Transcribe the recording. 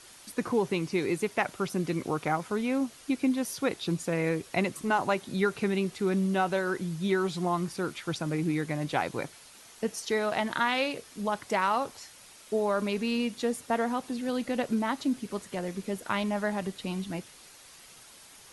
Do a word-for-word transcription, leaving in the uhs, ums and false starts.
The cool thing too is if that person didn't work out for you, you can just switch and say, and it's not like you're committing to another years long search for somebody who you're going to jive with. It's true. And I lucked out, or maybe just BetterHelp is really good at matching people together because I never had to change my